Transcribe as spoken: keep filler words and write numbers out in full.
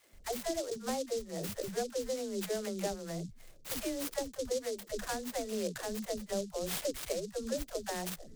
I said it was my business, as representing the German government, to see the stuff delivered to the consignee at Constantinople shipshape in Bristol fashion.